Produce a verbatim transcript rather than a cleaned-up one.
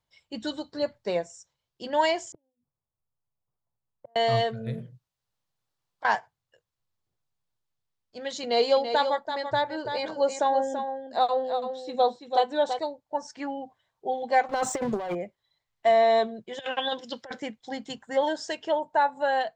e tudo o que lhe apetece. E não é assim. Ok. Um, pá, imagina, ele estava a comentar em relação, em relação a um, a um possível deputado, eu acho que ele conseguiu o lugar na Assembleia. Um, eu já não lembro do partido político dele, eu sei que ele estava